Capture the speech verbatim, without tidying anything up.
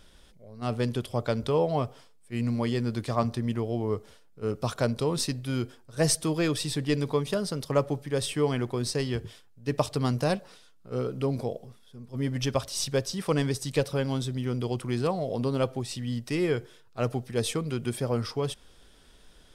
On a vingt-trois cantons, on fait une moyenne de quarante mille euros euh, par canton. C'est de restaurer aussi ce lien de confiance entre la population et le conseil départemental. Euh, donc, on, c'est un premier budget participatif. On investit quatre-vingt-onze millions d'euros tous les ans. On donne la possibilité à la population de, de faire un choix.